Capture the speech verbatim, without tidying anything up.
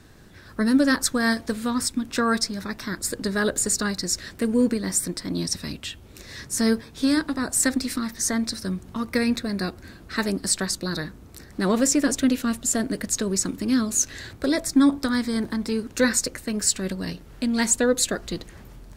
Remember, that's where the vast majority of our cats that develop cystitis, they will be less than ten years of age. So here, about seventy-five percent of them are going to end up having a stress bladder. Now, obviously, that's twenty-five percent that could still be something else, but let's not dive in and do drastic things straight away, unless they're obstructed.